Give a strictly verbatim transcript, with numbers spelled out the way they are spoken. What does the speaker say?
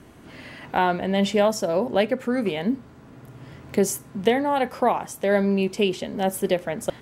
Um, and then she also, like a Peruvian, because they're not a cross, they're a mutation. That's the difference.